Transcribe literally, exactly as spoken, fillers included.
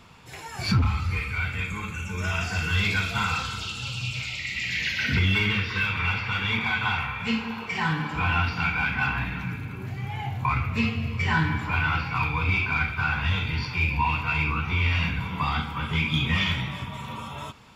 sampai itu terasa naik kata Billy siapa rasa naik kata rasa kata और रास्ता वही काटता है जिसकी मौत आई होती है बात पते की है।